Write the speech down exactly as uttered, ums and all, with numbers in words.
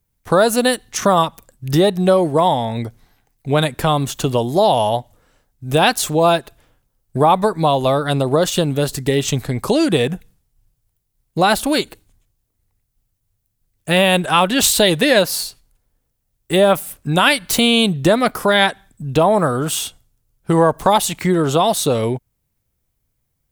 President Trump did no wrong when it comes to the law. That's what Robert Mueller and the Russia investigation concluded last week. And I'll just say this, if nineteen Democrat donors, who are prosecutors also,